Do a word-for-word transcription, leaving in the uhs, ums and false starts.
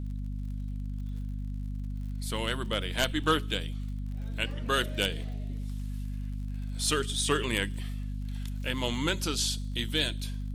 So everybody, happy birthday. Happy birthday. Certainly a, a momentous event